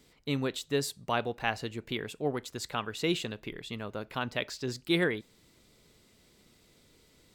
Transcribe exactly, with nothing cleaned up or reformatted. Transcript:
in which this Bible passage appears, or which this conversation appears. You know, the context is Gary.